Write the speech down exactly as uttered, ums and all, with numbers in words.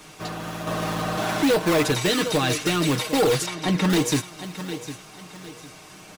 The operator then applies downward force and commences and commences